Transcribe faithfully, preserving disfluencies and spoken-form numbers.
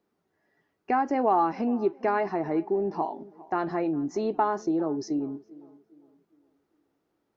家姐話興業街係喺觀塘，但係唔知巴士路線